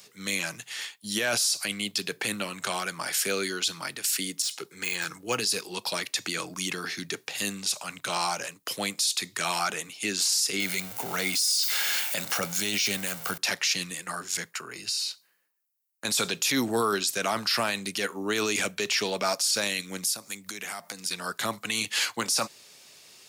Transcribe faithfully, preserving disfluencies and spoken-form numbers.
man, yes, I need to depend on God in my failures and my defeats, but man, what does it look like to be a leader who depends on God and points to God and his saving grace and provision and protection in our victories? And so the two words that I'm trying to get really habitual about saying when something good happens in our company, when something